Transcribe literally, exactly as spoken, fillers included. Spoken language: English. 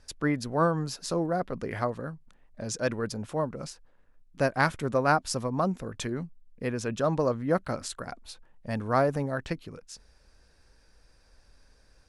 spreads worms so rapidly, however, as Edwards informed us, that after the lapse of a month or two, it is a jumble of yucca scraps and writhing articulates.